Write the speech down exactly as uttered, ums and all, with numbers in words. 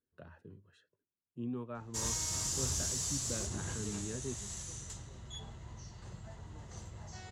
قهوه می باشد. این نوع قهوه با تأکید بر اهمیت